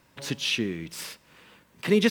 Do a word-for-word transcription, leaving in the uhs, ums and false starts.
multitudes. Can you just